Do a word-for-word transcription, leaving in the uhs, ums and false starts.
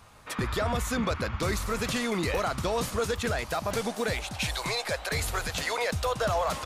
Te cheamă sâmbătă, doisprezece iunie, ora douăsprezece la etapa pe București și duminică treisprezece iunie, tot de la ora